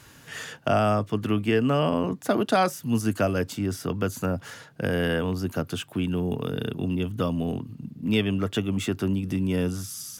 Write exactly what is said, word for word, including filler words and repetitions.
A po drugie, no cały czas muzyka leci, jest obecna e, muzyka też Queenu e, u mnie w domu. Nie wiem, dlaczego mi się to nigdy nie, z,